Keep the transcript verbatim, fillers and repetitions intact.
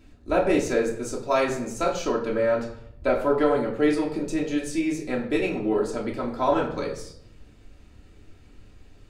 Lepe says the supply is in such short demand that foregoing appraisal contingencies and bidding wars have become commonplace.